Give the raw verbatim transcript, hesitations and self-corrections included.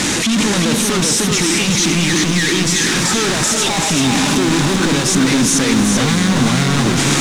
People in the first century ancient Near East heard us talking, they would look at us and they'd say, wow, wow,